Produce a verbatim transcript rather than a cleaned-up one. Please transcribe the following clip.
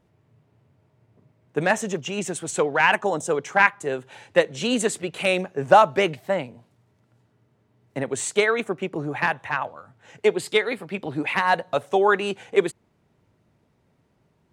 The message of Jesus was so radical and so attractive that Jesus became the big thing. And it was scary for people who had power. It was scary for people who had authority. It was